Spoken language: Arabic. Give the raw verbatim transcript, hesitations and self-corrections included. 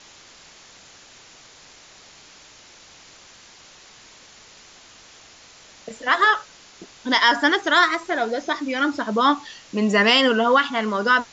الصراحه انا اصل انا الصراحه حاسه لو ده صاحبي وانا مصاحباه من زمان واللي هو احنا الموضوع